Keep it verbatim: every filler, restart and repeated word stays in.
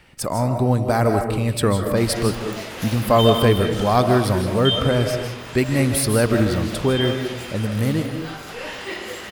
It's an ongoing battle with cancer on Facebook. You can follow favorite bloggers on WordPress, big name celebrities on Twitter, and the minute